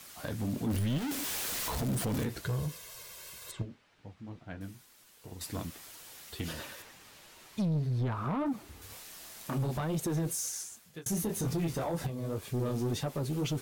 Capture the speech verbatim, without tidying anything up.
Album und wir kommen von Edgar zu nochmal einem Russland-Thema. Ja, wobei ich das jetzt, das ist jetzt natürlich der Aufhänger dafür. Also ich habe als Überschrift